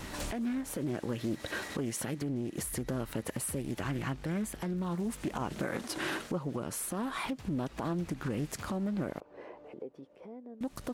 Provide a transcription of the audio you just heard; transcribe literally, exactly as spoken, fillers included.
أنا سناء وهيب، ويسعدني استضافة السيد علي عباس المعروف بألبرت، وهو صاحب مطعم The Great Common Earl الذي كان نقطة